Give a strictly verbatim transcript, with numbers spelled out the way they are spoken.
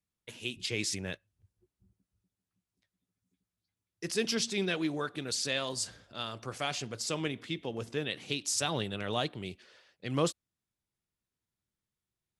I hate chasing it. It's interesting that we work in a sales uh, profession, but so many people within it hate selling and are like me. And most